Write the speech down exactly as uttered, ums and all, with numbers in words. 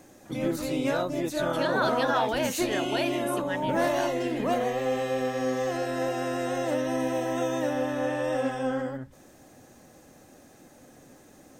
挺好挺好，我也是，我也挺喜欢这首的。